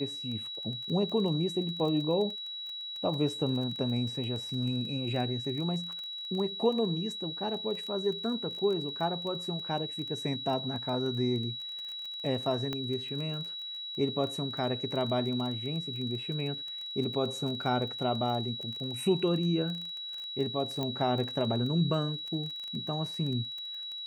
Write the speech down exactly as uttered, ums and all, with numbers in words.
específico. Um economista, ele pode, igual, talvez também, também seja assim em engenharia civil, mas um economista, o cara pode fazer tanta coisa, o cara pode ser um cara que fica sentado na casa dele é, fazendo investimento, ele pode ser um cara que trabalha em uma agência de investimento, ele pode ser um cara que trabalha com consultoria, ele pode ser um cara que trabalha num banco. Então, assim,